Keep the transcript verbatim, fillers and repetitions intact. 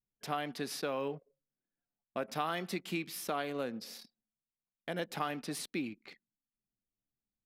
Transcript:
time to sow, a time to keep silence, and a time to speak.